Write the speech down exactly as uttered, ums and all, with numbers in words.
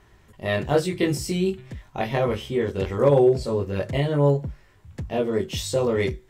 And as you can see, I have here the row, so the annual average salary